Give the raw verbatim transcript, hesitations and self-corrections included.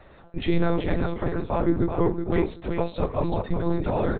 Gino, Gino, Frank, Bobby, Lupo, waste to bust up a multi-million dollar